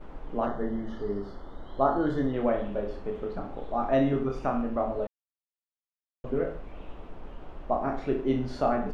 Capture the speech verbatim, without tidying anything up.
like the use is, like there is in your Wayne basically, for example, like any other standing Bramall do it, but actually inside the